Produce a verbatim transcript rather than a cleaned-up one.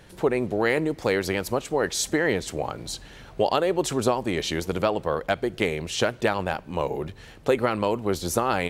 putting brand new players against much more experienced ones. While unable to resolve the issues, the developer, Epic Games, shut down that mode. Playground mode was designed